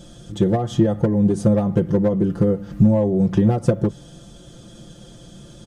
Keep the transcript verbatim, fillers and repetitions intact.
ceva și acolo unde sunt rampe probabil că nu au înclinația